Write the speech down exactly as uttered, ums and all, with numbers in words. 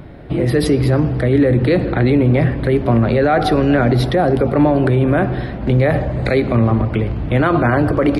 SSC exam கையில் இருக்குது, அதையும் நீங்கள் ட்ரை பண்ணலாம். ஏதாச்சும் ஒன்று அடிச்சுட்டு அதுக்கப்புறமா உங்கள் எய்மை நீங்கள் ட்ரை பண்ணலாம் மக்களே. ஏன்னா பேங்க் படிக்க